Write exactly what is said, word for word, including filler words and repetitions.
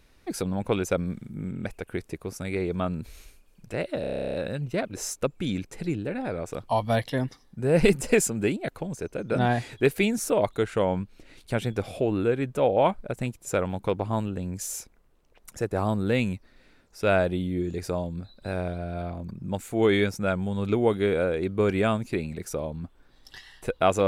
liksom när man kollar så här Metacritic och såna grejer, men det är en jävligt stabil thriller det här alltså. Ja, verkligen. Det är, det är, som, det är inga konstigheter. Den, Nej. Det finns saker som kanske inte håller idag. Jag tänkte så här, om man kollar på handlings sätt i handling, så är det ju liksom eh, man får ju en sån där monolog eh, i början kring liksom t- alltså